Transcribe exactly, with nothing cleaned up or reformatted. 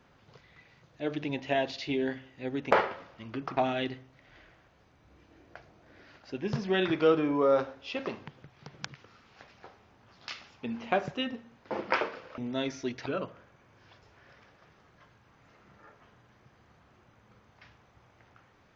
Everything attached here, everything in good hide. So this is ready to go to uh, shipping. It's been tested, nicely to go.